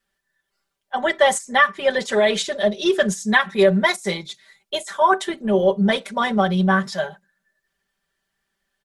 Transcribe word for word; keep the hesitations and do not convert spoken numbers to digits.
And with their snappy alliteration and even snappier message, it's hard to ignore Make My Money Matter.